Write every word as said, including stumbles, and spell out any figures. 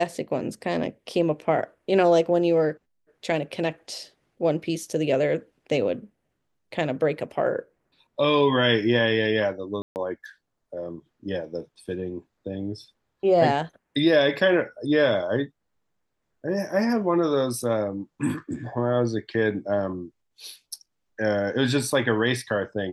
plastic ones kind of came apart. You know, like when you were trying to connect one piece to the other, they would kind of break apart. Oh, right. Yeah, yeah, yeah. The little like um yeah, the fitting things. Yeah. I, yeah, I kind of yeah, I I, I had one of those um, when I was a kid. Um, uh, it was just like a race car thing,